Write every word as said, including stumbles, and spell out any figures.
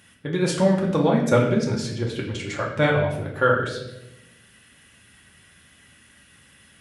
Maybe the storm put the lights out of business, suggested Mister Sharp. That often occurs.